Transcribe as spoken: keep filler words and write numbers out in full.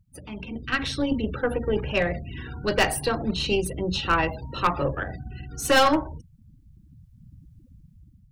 and can actually be perfectly paired with that Stilton cheese and chive popover. So